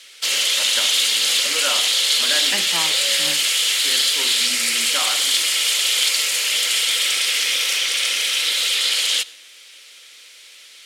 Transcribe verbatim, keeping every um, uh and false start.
Allora magari esatto. eh, cerco di limitarli.